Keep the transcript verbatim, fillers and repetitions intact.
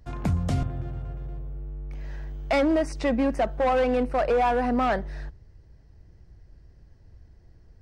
Endless tributes are pouring in for A R Rahman.